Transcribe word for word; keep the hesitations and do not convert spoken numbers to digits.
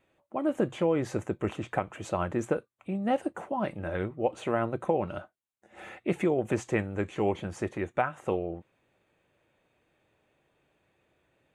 One of the joys of the British countryside is that you never quite know what's around the corner. If you're visiting the Georgian city of Bath or